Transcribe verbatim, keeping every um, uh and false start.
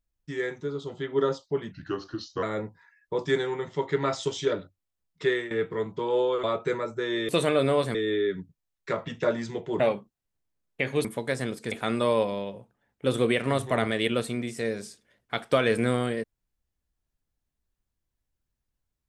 presidentes o son figuras políticas que están o tienen un enfoque más social, que de pronto a temas de Estos son los nuevos eh, capitalismo puro. Claro, que justo enfoques en los que están dejando los gobiernos para Ujú. medir los índices actuales, ¿no?